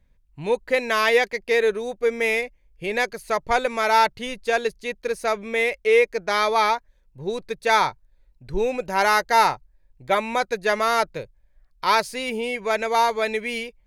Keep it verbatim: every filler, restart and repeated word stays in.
मुख्य नायक केर रूपमे हिनक सफल मराठी चलचित्रसबमे एक दावा भूतचा, धूम धड़ाका, गम्मत जमात, आशी ही बनवा बनवी।